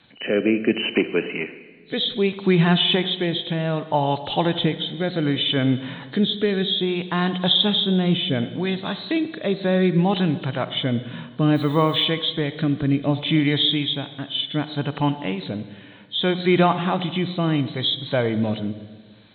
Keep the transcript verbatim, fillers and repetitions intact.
Toby, good to speak with you. This week we have Shakespeare's tale of politics, revolution, conspiracy and assassination with, I think, a very modern production by the Royal Shakespeare Company of Julius Caesar at Stratford-upon-Avon. So, Vidar, how did you find this very modern?